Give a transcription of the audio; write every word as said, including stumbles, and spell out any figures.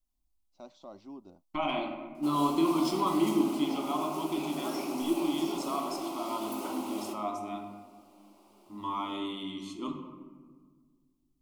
Você acha que isso ajuda? Cara, não, eu, tenho, eu tinha um amigo que jogava poker direto comigo e ele usava essas paradas de Poker Stars, né? Mas eu,